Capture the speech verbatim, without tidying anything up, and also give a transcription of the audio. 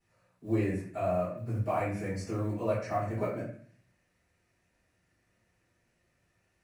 with, uh, with buying things through electronic equipment.